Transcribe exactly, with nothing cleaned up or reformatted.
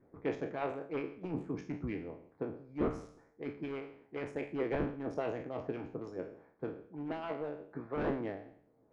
porque esta casa é insubstituível. Portanto, esse é que é, essa é que é a grande mensagem que nós queremos trazer. Portanto, nada que venha